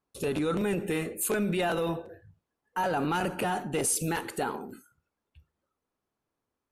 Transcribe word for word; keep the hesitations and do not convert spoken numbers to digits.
Posteriormente fue enviado a la marca de SmackDown.